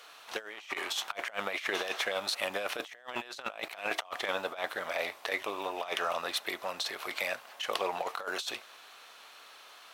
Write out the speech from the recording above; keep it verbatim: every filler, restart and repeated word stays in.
their issues. I try and make sure that trims, and if a chairman isn't, I kind of talk to him in the back room, hey, take it a little lighter on these people and see if we can't show a little more courtesy.